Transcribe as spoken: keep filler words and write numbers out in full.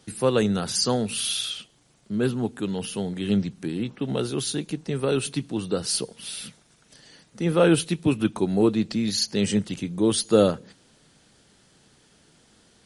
Se fala em nações, mesmo que eu não sou um grande perito, mas eu sei que tem vários tipos de ações. Tem vários tipos de commodities, tem gente que gosta